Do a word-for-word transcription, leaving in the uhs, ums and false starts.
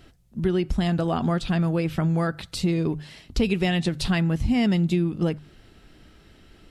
really planned a lot more time away from work to take advantage of time with him and do like